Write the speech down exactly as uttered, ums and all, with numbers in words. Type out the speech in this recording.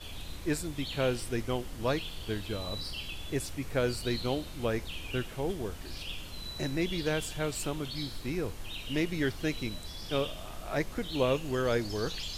isn't because they don't like their jobs, it's because they don't like their coworkers. And maybe that's how some of you feel. Maybe you're thinking, oh, I could love where I work,